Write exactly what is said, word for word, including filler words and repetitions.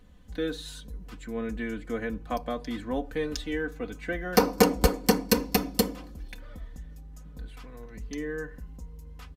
this, what you want to do is go ahead and pop out these roll pins here for the trigger. This one over here.